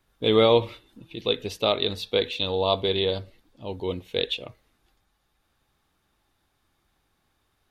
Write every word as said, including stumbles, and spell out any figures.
Very well, if you'd like to start your inspection of the lab area, I'll go and fetch her.